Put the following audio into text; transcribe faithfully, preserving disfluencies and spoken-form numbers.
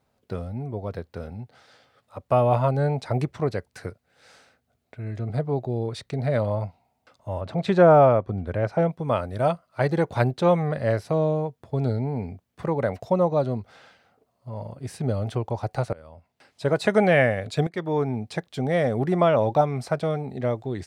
든 뭐가 됐든 아빠와 하는 장기 프로젝트를 좀 해보고 싶긴 해요. 어, 청취자분들의 사연뿐만 아니라 아이들의 관점에서 보는 프로그램, 코너가 좀 어, 있으면 좋을 것 같아서요. 제가 최근에 재밌게 본 책 중에 우리말 어감 사전이라고 있,